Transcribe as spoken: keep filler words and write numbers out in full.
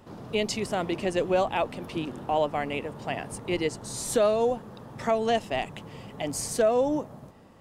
in Tucson because it will outcompete all of our native plants. It is so prolific and so